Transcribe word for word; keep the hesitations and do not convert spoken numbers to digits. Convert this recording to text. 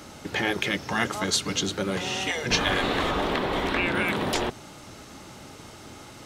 pancake breakfast, which has been a huge hit.